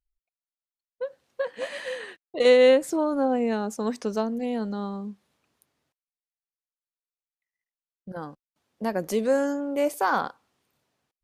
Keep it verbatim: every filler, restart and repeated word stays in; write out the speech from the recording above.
えー、そうなんや。その人残念やな。なあ。なんか自分でさ、